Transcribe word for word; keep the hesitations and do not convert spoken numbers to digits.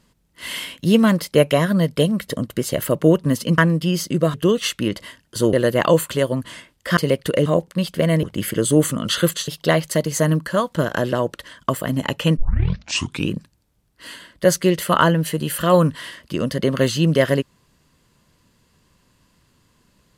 Jemand, der gerne denkt und bisher Verbotenes in kann dies überhaupt durchspielt, so Stelle der Aufklärung, kann intellektuell überhaupt nicht, wenn er die Philosophen und Schriftsteller gleichzeitig seinem Körper erlaubt, auf eine Erkenntnis zu gehen. Das gilt vor allem für die Frauen, die unter dem Regime der Religion